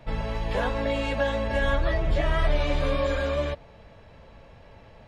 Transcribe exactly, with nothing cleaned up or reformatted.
Kami bangga menjadi